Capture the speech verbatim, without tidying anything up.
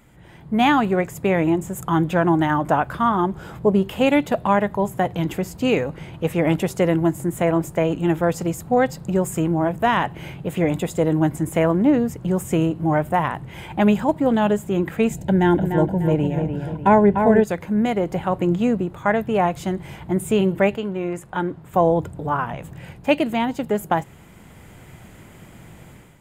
Now your experiences on journal now dot com will be catered to articles that interest you. If you're interested in Winston-Salem State University sports, you'll see more of that. If you're interested in Winston-Salem news, you'll see more of that. And we hope you'll notice the increased amount of local video. Our reporters are committed to helping you be part of the action and seeing breaking news unfold live. Take advantage of this by